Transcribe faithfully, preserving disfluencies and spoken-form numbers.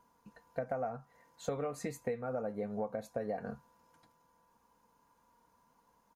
català sobre el sistema de la llengua castellana.